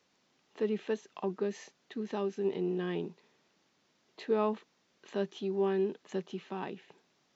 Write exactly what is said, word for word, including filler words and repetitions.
thirty First August two thousand and nine twelve thirty one thirty five